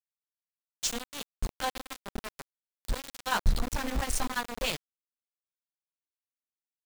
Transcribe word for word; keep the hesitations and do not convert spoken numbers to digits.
중이 국가를 부동산을 활성화하는 데